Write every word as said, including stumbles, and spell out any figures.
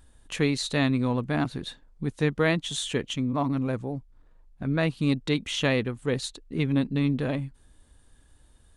trees standing all about it, with their branches stretching long and level, and making a deep shade of rest even at noonday.